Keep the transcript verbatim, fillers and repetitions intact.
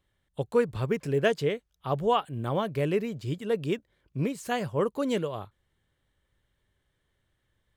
ᱚᱠᱚᱭ ᱵᱷᱟᱹᱵᱤᱛ ᱞᱮᱫᱟ ᱡᱮ ᱟᱵᱚᱣᱟᱜ ᱱᱟᱶᱟ ᱜᱮᱞᱟᱨᱤ ᱡᱷᱤᱡ ᱞᱟᱹᱜᱤᱫ ᱢᱤᱫ ᱥᱟᱭ ᱦᱚᱲ ᱠᱚ ᱧᱮᱞᱚᱜᱼᱟ ?